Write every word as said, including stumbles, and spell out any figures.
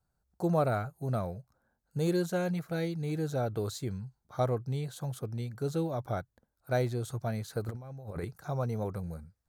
कुमारा उनाव नै रोजा निफ्राय नै रोजा द' सिम भारतनि संसदनि गोजौ आफाद, रायजो सभानि सोद्रोमा महरै खामानि मावदोंमोन।